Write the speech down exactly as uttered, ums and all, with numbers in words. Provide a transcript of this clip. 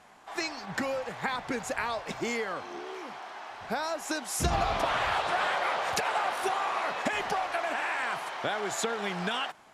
Nothing good happens out here. Has him set up. To the floor. He broke him in half. That was certainly not